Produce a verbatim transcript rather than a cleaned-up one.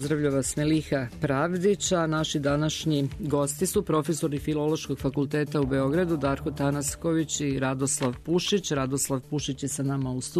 Pozdravlja vas Meliha Pravdića. Naši današnji gosti su profesori Filološkog fakulteta u Beogradu Darko Tanasković i Radoslav Pušić. Radoslav Pušić je sa nama u studiju.